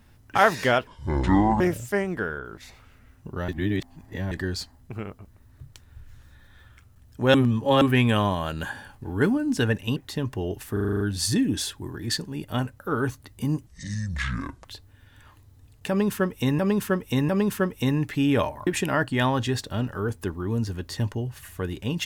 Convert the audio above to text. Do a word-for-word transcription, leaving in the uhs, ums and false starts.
I've got dirty fingers. Right, yeah, fingers. Well, moving on. Ruins of an ancient temple for Zeus were recently unearthed in Egypt. Coming from in, coming from in, coming from N P R. Egyptian archaeologists unearthed the ruins of a temple for the ancient